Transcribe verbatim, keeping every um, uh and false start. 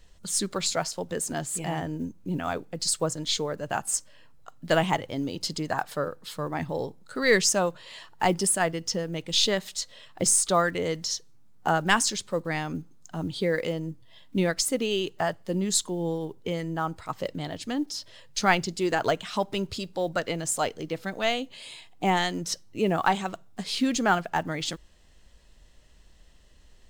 a super stressful business. Yeah. And, you know, I, I just wasn't sure that that's, that I had it in me to do that for, for my whole career. So I decided to make a shift. I started a master's program um, here in New York City at the New School in nonprofit management, trying to do that, like helping people, but in a slightly different way. And, you know, I have a huge amount of admiration